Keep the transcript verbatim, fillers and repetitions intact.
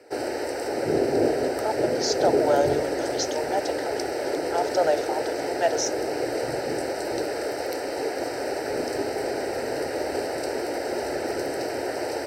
The company stopped valuing crystal medically after they found a new medicine.